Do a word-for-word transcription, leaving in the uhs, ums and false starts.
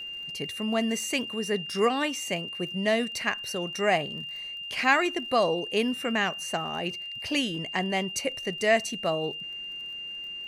From when the sink was a dry sink with no taps or drain. Carry the bowl in from outside, clean, and then tip the dirty bowl.